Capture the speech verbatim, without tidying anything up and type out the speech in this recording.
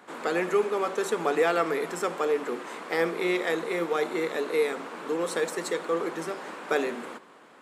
Palindrome का मतलब से मलयालम में it is a palindrome, M A L A Y A L A M, दोनों साइड से चेक करो, इट इज़ अ पैलिंड्रोम।